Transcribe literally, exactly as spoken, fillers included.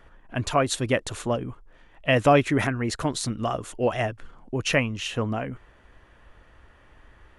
and tides forget to flow, ere thy true Henry's constant love, or ebb, or change, shall know.